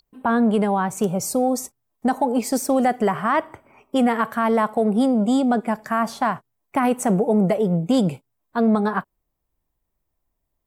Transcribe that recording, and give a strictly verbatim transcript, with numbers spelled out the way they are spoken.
pang ginawa si Jesus na kung isusulat lahat, inaakala kong hindi magkakasya kahit sa buong daigdig ang mga